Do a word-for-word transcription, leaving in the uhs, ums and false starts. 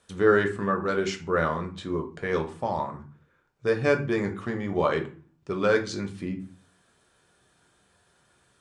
vary from a reddish brown to a pale fawn, the head being a creamy white, the legs and feet